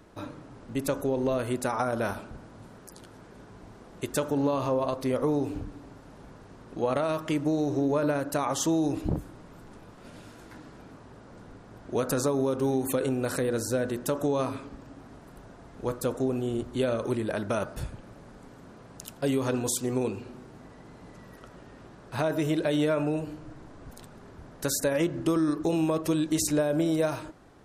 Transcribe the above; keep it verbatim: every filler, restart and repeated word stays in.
بتقوى الله تعالى اتقوا الله وأطيعوه وراقبوه ولا تعصوه وتزودوا فإن خير الزاد التقوى واتقوني يا أولي الألباب. أيها المسلمون، هذه الأيام تستعد الأمة الإسلامية